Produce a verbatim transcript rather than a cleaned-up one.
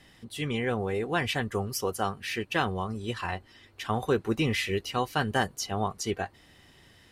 居民认为万善种所葬是战王遗骸，常会不定时挑饭担前往祭拜。